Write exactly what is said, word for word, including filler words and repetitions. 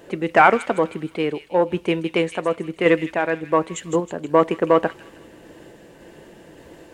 Ti bitaru sta boti biteru, o biten biten sta boti bitere bitara di boti shbuta, di boti che bota.